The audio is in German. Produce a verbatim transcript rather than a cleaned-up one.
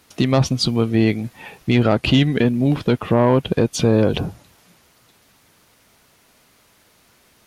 die Massen zu bewegen, wie Rakim in "Move the Crowd" erzählt.